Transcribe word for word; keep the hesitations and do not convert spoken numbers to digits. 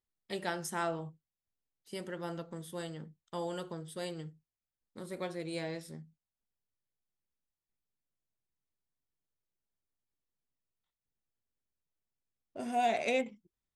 El cansado, siempre ando con sueño, o uno con sueño. No sé cuál sería ese. Ajá, eh.